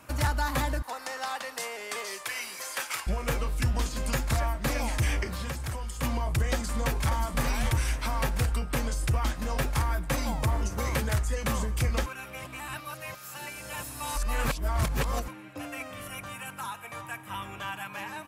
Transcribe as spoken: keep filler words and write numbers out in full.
ज्यादा हेड खोले लाडले one of the few ones that describe me. It just comes through my veins, no I V. How I woke up in the spot, no I V. Bottles waiting at tables and can